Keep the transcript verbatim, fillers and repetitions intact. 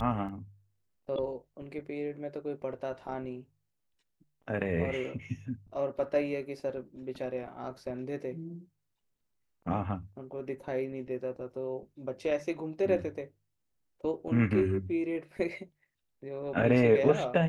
हाँ हाँ। तो उनके पीरियड में तो कोई पढ़ता था नहीं। अरे। और और पता ही है कि सर बेचारे आंख से अंधे थे, हाँ हाँ। उनको दिखाई नहीं देता था, तो बच्चे ऐसे घूमते हम्म रहते थे। तो हम्म उनके ही हम्म। पीरियड में जो अरे पीछे उस गया,